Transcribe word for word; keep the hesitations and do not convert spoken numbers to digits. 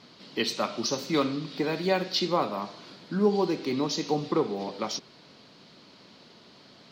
Esta acusación quedaría archivada luego de que no se comprobó la